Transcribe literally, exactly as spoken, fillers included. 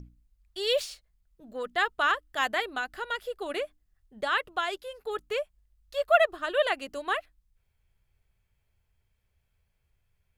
ইস, গোটা পা কাদায় মাখামাখি করে ডার্ট বাইকিং করতে কী করে ভালো লাগে তোমার?